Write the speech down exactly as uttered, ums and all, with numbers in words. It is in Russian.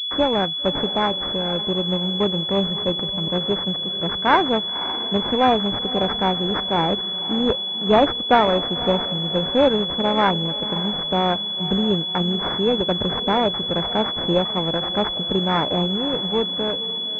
Хотела почитать перед Новым годом тоже всяких там рождественских рассказов. Начала, значит, эти рассказы искать. И я испытала, если честно, небольшое разочарование, потому что, блин, они все, я там прочитала, типа, рассказ Чехова, рассказ Куприна, и они вот